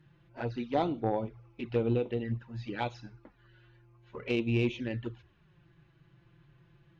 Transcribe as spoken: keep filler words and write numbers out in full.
As a young boy, he developed an enthusiasm for aviation and took